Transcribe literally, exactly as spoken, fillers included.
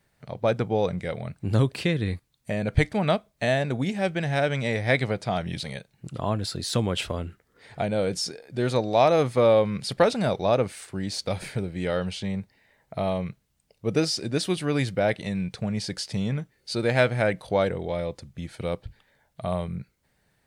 I'll bite the bullet and get one. No kidding. And I picked one up, and we have been having a heck of a time using it. Honestly, so much fun. I know. it's There's a lot of, um, surprisingly, a lot of free stuff for the V R machine. Um, but this this was released back in twenty sixteen, so they have had quite a while to beef it up. Um,